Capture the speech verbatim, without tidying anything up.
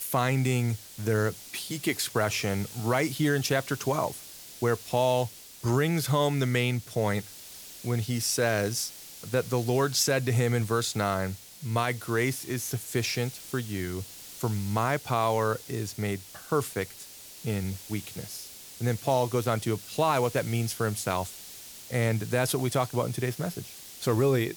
finding their peak expression right here in chapter twelve, where Paul brings home the main point when he says that the Lord said to him in verse nine, "My grace is sufficient for you, for my power is made perfect in weakness." And then Paul goes on to apply what that means for himself. And that's what we talk about in today's message. So really,